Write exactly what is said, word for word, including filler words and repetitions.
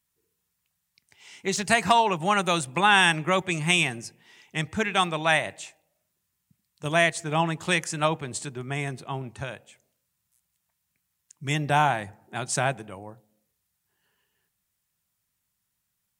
is to take hold of one of those blind, groping hands and put it on the latch, the latch that only clicks and opens to the man's own touch. Men die outside the door.